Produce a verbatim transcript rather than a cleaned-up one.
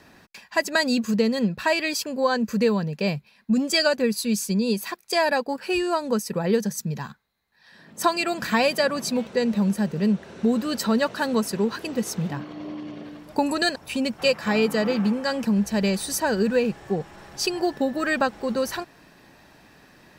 하지만 이 부대는 파일을 신고한 부대원에게 문제가 될 수 있으니 삭제하라고 회유한 것으로 알려졌습니다. 성희롱 가해자로 지목된 병사들은 모두 전역한 것으로 확인됐습니다. 공군은 뒤늦게 가해자를 민간 경찰에 수사 의뢰했고 신고 보고를 받고도 상